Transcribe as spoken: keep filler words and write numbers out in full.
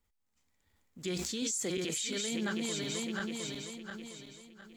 Děti se těšily na koniec.